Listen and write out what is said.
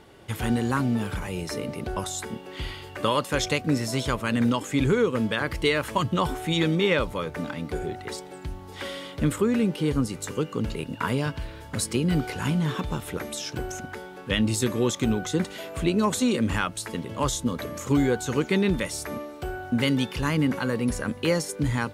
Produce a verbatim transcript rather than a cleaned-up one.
Auf eine lange Reise in den Osten. Dort verstecken sie sich auf einem noch viel höheren Berg, der von noch viel mehr Wolken eingehüllt ist. Im Frühling kehren sie zurück und legen Eier, aus denen kleine Happerflaps schlüpfen. Wenn diese groß genug sind, fliegen auch sie im Herbst in den Osten und im Frühjahr zurück in den Westen. Wenn die Kleinen allerdings am ersten Herbst